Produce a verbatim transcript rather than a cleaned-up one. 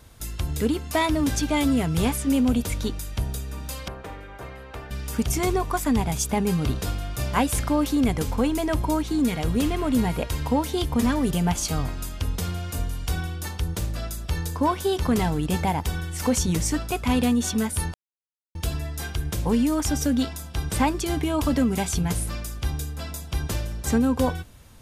ドリッパーの内側には目安メモリ付き。普通の濃さなら下メモリ、アイスコーヒーなど濃いめのコーヒーなら上メモリまでコーヒー粉を入れましょう。コーヒー粉を入れたら少し揺すって平らにします。お湯を注ぎさんじゅうびょうほど蒸らします。その後